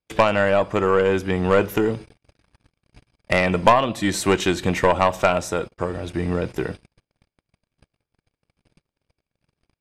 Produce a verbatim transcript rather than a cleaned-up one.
binary output array is being read through, and the bottom two switches control how fast that program is being read through.